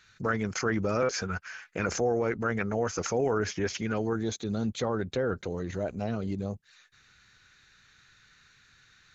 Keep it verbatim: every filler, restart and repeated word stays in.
bringing three bucks and a, and a four weight bringing north of four. It's just, you know, we're just in uncharted territories right now, you know.